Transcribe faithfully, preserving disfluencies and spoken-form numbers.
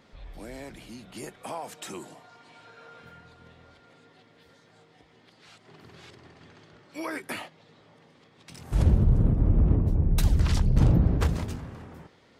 Where'd he get off to? Wait!